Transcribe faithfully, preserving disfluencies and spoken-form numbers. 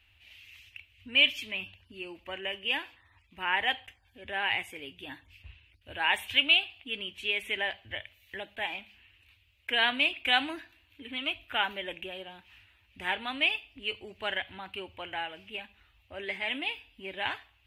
मिर्च में ये ऊपर लग गया, भारत रा ऐसे लग गया, राष्ट्र में ये नीचे ऐसे लगता है, क्रम में क्रम लिखने में का में लग गया ये रा, धर्म में ये ऊपर माँ के ऊपर रा लग गया, और लहर में ये रा